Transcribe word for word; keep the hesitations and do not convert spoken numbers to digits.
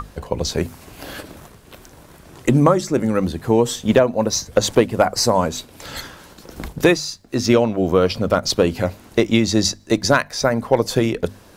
equality. In most living rooms, of course, you don't want a, a speaker that size. This is the on-wall version of that speaker. It uses exact same quality of